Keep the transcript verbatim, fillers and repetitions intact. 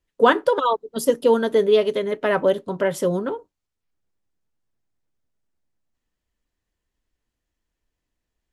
¿Cuánto más o menos es que uno tendría que tener para poder comprarse uno?